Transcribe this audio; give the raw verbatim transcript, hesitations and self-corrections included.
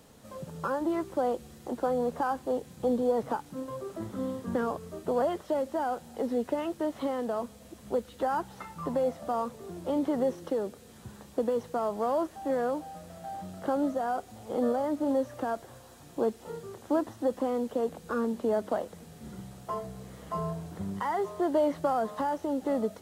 onto your plate and pouring the coffee into your cup. Now, the way it starts out is we crank this handle, which drops the baseball into this tube. The baseball rolls through, comes out, and lands in this cup, which flips the pancake onto your plate. As the baseball is passing through the